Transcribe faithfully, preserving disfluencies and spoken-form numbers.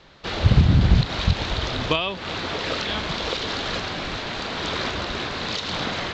Bo?